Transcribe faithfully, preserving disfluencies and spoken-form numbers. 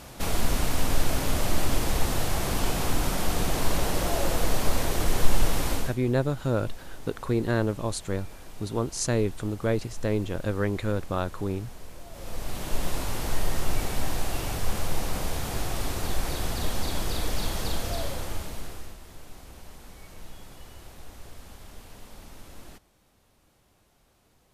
Have you never heard that Queen Anne of Austria was once saved from the greatest danger ever incurred by a queen?